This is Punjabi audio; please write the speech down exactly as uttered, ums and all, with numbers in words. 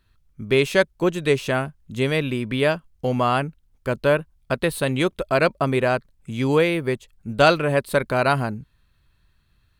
ਬੇਸ਼ੱਕ ਕੁਝ ਦੇਸ਼ਾਂ ਜਿਵੇਂ ਲੀਬੀਆ, ਓਮਾਨ, ਕਤਰ ਅਤੇ ਸੰਯੁਕਤ ਅਰਬ ਅਮੀਰਾਤ ਯੂ ਏ ਈ ਵਿੱਚ ਦਲ ਰਹਿਤ ਸਰਕਾਰਾਂ ਹਨ।